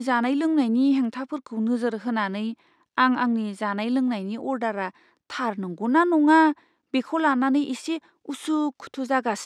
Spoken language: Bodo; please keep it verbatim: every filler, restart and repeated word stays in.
जानाय लोंनायनि हेंथाफोरखौ नोजोर होनानै, आं आंनि जानाय लोंनायनि अर्डारआ थार नंगौना नङा बेखौ लानानै एसे उसु खुथु जागासिनो।